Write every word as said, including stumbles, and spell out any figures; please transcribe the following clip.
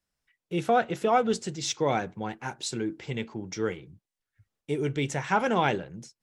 if I if I was to describe my absolute pinnacle dream, it would be to have an island